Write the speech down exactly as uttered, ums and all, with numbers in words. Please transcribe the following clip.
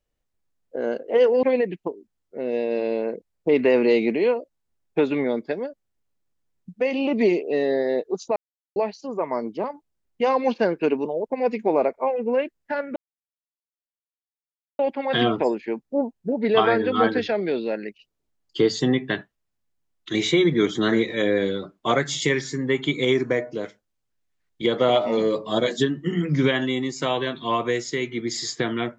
E, e, o öyle bir e, şey devreye giriyor. Çözüm yöntemi. Belli bir e, ıslak ulaştığı zaman cam, yağmur sensörü bunu otomatik olarak algılayıp kendi otomatik Evet. çalışıyor. Bu, bu bile bence Aynen aynen. muhteşem bir özellik. Kesinlikle. E şey biliyorsun hani e, araç içerisindeki airbagler ya Hı da hı. e, aracın güvenliğini sağlayan A B S gibi sistemler